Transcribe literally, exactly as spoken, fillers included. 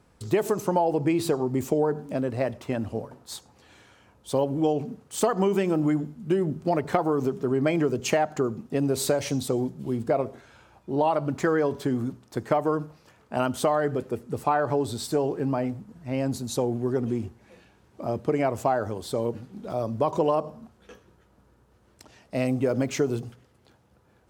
different from all the beasts that were before it, and it had ten horns. So we'll start moving, and we do want to cover the, the remainder of the chapter in this session, so we've got a lot of material to, to cover. And I'm sorry, but the, the fire hose is still in my hands, and so we're going to be uh, putting out a fire hose. So um, buckle up and uh, make sure the